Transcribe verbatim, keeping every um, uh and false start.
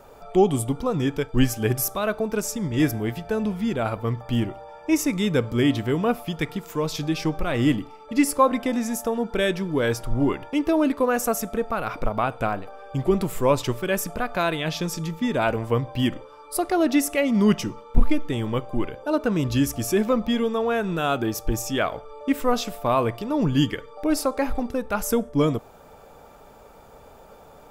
todos do planeta, Whistler dispara contra si mesmo, evitando virar vampiro. Em seguida, Blade vê uma fita que Frost deixou pra ele e descobre que eles estão no prédio Westwood. Então ele começa a se preparar para a batalha, enquanto Frost oferece pra Karen a chance de virar um vampiro. Só que ela diz que é inútil, porque tem uma cura. Ela também diz que ser vampiro não é nada especial, e Frost fala que não liga, pois só quer completar seu plano